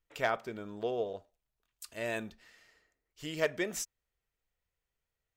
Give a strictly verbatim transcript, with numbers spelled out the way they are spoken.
captain in Lowell, and he had been